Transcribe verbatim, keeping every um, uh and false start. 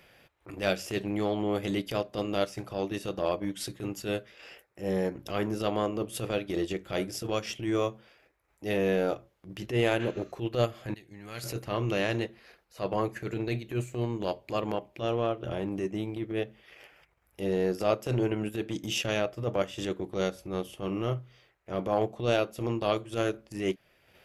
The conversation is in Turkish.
Derslerin yoğunluğu, hele ki alttan dersin kaldıysa daha büyük sıkıntı. Ee, aynı zamanda bu sefer gelecek kaygısı başlıyor. Ee, Bir de yani okulda hani üniversite tamam da yani sabahın köründe gidiyorsun, laplar maplar var. Aynı dediğin gibi. Ee, zaten önümüzde bir iş hayatı da başlayacak okul hayatından sonra. Ya ben okul hayatımın daha güzel,